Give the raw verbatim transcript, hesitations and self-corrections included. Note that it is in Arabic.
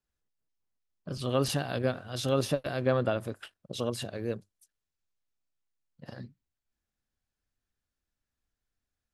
اشغال شقة جا... اشغال شقة جامد على فكرة، اشغال شقة جامد يعني.